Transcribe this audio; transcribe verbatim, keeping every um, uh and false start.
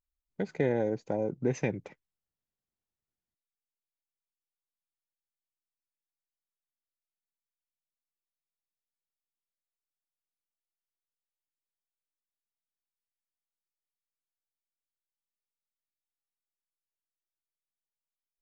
Es que está decente.